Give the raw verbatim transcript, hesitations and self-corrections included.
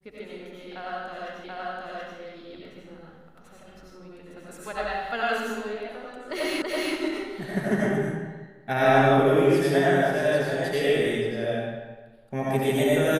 que tienen que adaptarse, adaptarse y empiezan a pasar cosas muy interesantes para, para los estudiantes. Ah, lo que suena, suena chévere, o sea, como que tiene toda